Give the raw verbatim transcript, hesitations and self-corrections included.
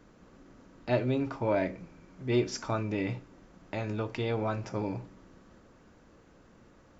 Edwin Koek Babes Conde and Loke Wan Tho